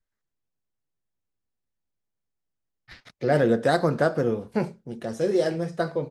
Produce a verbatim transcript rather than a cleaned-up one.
Claro, yo te voy a contar, pero mi casa ideal no es tan